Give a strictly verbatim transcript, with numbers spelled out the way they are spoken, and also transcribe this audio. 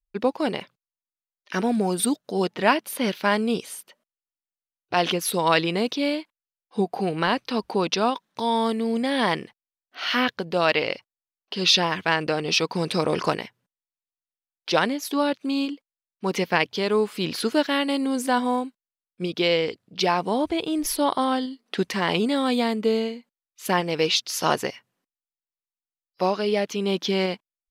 بکنه. اما موضوع قدرت صرفاً نیست. بلکه سوال اینه که حکومت تا کجا قانوناً حق داره که شهروندانش رو کنترل کنه. جان استوارت میل، متفکر و فیلسوف قرن نوزدهم، میگه جواب این سوال تو تعیین آینده سرنوشت سازه. واقعیت اینه که